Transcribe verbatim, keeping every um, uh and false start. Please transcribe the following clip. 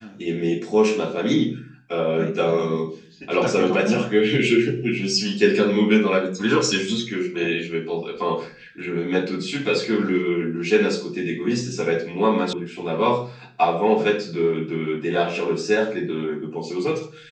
et mes proches, ma famille, heu, Oui, d'un c'est tout alors à ça fait veut pas dire normal. que je je suis quelqu'un de mauvais dans la vie de tous les jours, c'est juste que je vais je vais pen enfin, je vais me mettre au-dessus parce que le le gène a ce côté d'égoïste et ça va être moi ma solution d'abord, avant en fait de de d'élargir le cercle et de de penser aux autres.